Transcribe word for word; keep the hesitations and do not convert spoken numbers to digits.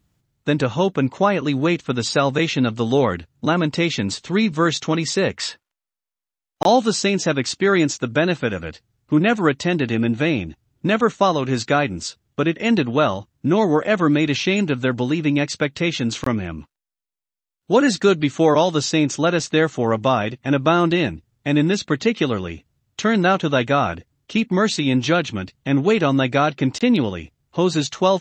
than to hope and quietly wait for the salvation of the Lord. Lamentations three verse twenty-six. All the saints have experienced the benefit of it, who never attended him in vain, never followed his guidance, but it ended well, nor were ever made ashamed of their believing expectations from him. What is good before all the saints let us therefore abide and abound in, and in this particularly, turn thou to thy God, keep mercy in judgment, and wait on thy God continually. Hosea twelve